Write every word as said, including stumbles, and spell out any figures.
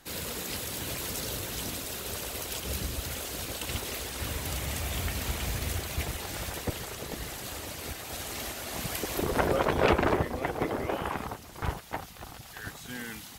Here soon.